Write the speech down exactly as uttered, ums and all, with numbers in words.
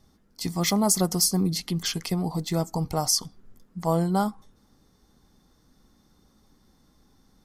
Dziwożona z radosnym i dzikim krzykiem uchodziła w głąb lasu. Wolna,